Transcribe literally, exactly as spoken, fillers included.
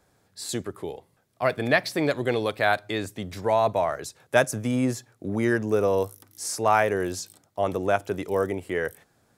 Super cool. All right, the next thing that we're going to look at is the drawbars. That's these weird little sliders on the left of the organ here.